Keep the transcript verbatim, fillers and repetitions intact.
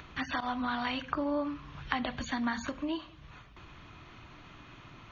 Assalamualaikum, ada pesan masuk nih.